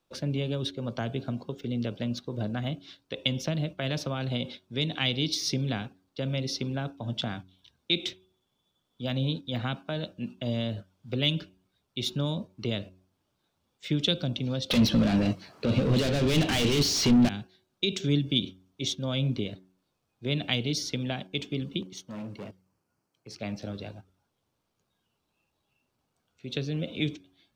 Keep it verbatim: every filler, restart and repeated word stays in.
Option दिया गया उसके मुताबिक हमको फिल इन द ब्लैंक्स को भरना है। तो आंसर है, पहला सवाल है व्हेन आई रीच शिमला, जब मैं शिमला पहुंचा, इट यानी यहाँ पर blank snow there, future continuous tense में बनाना है तो हो जाएगा when I reach Shimla it will be snowing there, when I reach Shimla it will be snowing there, इसका आंसर हो जाएगा। फ्यूचर में इट